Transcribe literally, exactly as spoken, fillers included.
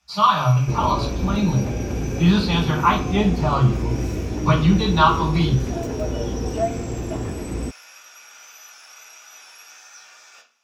Scion to tell us plainly. Jesus answered, I did tell you, but you did not believe.